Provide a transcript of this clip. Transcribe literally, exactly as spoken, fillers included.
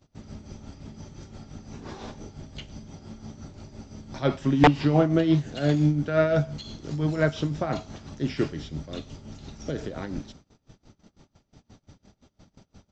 hopefully you'll join me, and uh, we will have some fun. It should be some fun, but if it ain't,